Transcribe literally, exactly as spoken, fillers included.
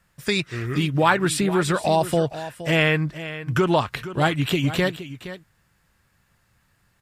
Mm-hmm. The wide receivers, the wide receivers are, awful, are awful, and, and good luck, good right? Luck, you can't, you right? can't, you can't.